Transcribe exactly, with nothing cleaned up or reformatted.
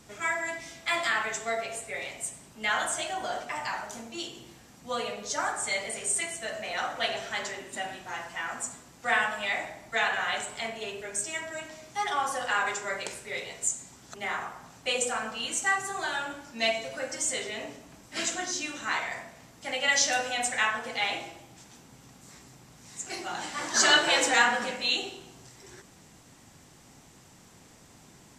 Harvard, and average work experience. Now let's take a look at applicant B. William Johnson is a six-foot male, weighing one hundred seventy-five pounds, brown hair, brown eyes, M B A from Stanford, and also average work experience. Now, based on these facts alone, make the quick decision. Which would you hire? Can I get a show of hands for applicant A? Show of hands for applicant B?